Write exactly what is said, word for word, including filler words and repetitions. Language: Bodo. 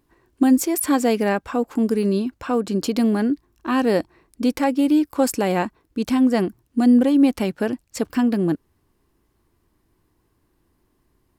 मोनसे साजायग्रा फावखुंग्रिनि फाव दिन्थिदोंमोन आरो दिथागिरि ख'स्लाया बिथांजों मोनब्रै मेथाइफोर सेबखांदोंमोन।